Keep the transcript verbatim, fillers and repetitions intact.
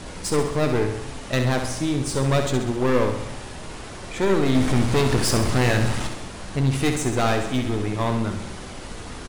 so clever, and have seen so much of the world. Surely you can think of some plan." And he fixed his eyes eagerly on them.